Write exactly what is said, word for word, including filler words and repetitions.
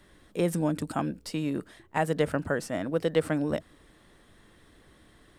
is going to come to you as a different person with a different lip.